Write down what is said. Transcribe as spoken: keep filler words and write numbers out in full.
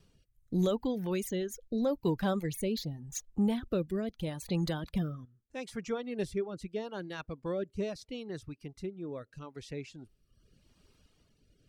Local voices, local conversations. Napa Broadcasting dot com. Thanks for joining us here once again on Napa Broadcasting as we continue our conversations.